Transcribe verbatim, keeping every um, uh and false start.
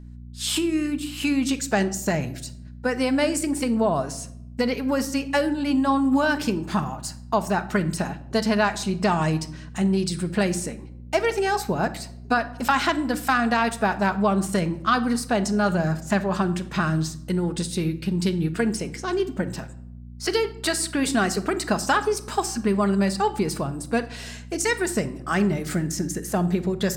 Huge, huge expense saved. But the amazing thing was that it was the only non-working part of that printer that had actually died and needed replacing. Everything else worked, but if I hadn't have found out about that one thing, I would have spent another several hundred pounds in order to continue printing, because I need a printer. So don't just scrutinise your printer costs. That is possibly one of the most obvious ones, but it's everything. I know, for instance, that some people just